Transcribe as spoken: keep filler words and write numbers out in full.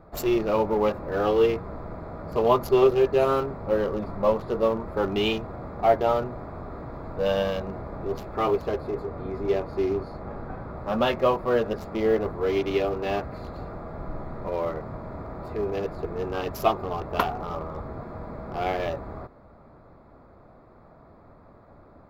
seas over with early. So once those are done, or at least most of them for me are done, then you'll probably start seeing some easy F Cs. I might go for the Spirit of Radio next, or Two Minutes to Midnight, something like that. I don't know. Alright.